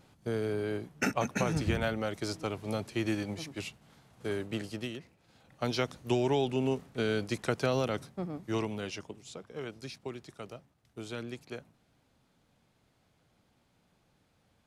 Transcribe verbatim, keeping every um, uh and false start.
e, AK Parti Genel Merkezi tarafından teyit edilmiş bir e, bilgi değil. Ancak doğru olduğunu e, dikkate alarak hı hı. yorumlayacak olursak, evet, dış politikada özellikle